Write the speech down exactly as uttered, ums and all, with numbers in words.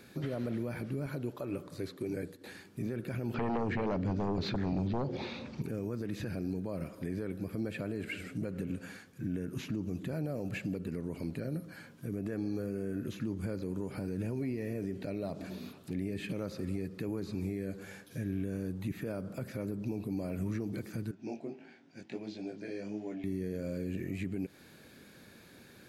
يعمل واحد واحد وقلق سيسكو يونايتد، لذلك احنا ما خليناهوش يلعب، هذا هو سر الموضوع، وهذا اللي سهل المباراه، لذلك ما فماش علاش باش نبدل الاسلوب نتاعنا وباش نبدل الروح نتاعنا، ما دام الاسلوب هذا والروح هذا، الهويه هذه نتاع اللعب اللي هي الشراسه، اللي هي التوازن، هي الدفاع باكثر عدد ممكن مع الهجوم باكثر عدد ممكن، التوازن هذا هو اللي يجيب لنا